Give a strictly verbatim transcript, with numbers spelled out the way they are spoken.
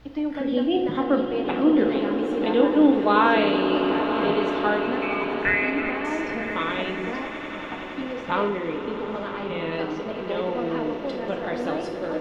Ito yung kanilang pinaka-prepared. I don't know why it is hard to find boundaries and, you know, to put ourselves first.